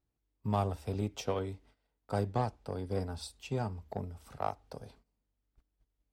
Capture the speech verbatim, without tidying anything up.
Malfeliĉoj kaj batoj venas ĉiam kun fratoj.